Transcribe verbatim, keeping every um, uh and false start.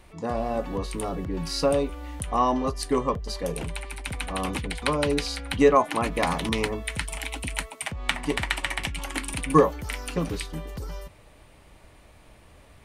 That was not a good sight. Um, let's go help this guy then. Um, device. Get off my guy, man. Get, bro, kill this stupid thing.